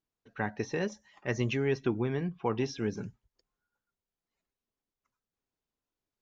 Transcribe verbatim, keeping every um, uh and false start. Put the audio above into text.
practices as injurious to women for this reason.